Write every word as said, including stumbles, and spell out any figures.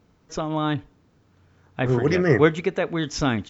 It's online. I What forget. do you mean? Where'd you get that weird sign?